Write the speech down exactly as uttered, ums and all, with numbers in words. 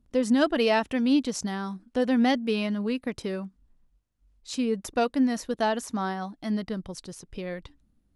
There's nobody after me just now, though there med be in a week or two." She had spoken this without a smile, and the dimples disappeared.